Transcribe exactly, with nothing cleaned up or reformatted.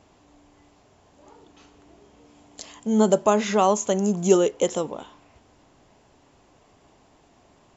надо пожалуйста не делай этого